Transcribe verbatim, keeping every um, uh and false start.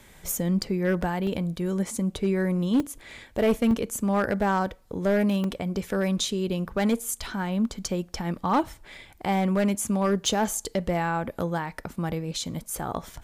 Listen to your body and do listen to your needs, but I think it's more about learning and differentiating when it's time to take time off and when it's more just about a lack of motivation itself.